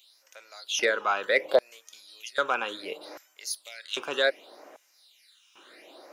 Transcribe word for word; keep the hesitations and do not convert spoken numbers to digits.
Lakh share buyback करने की योजना बनाई है। इस पर एक हजार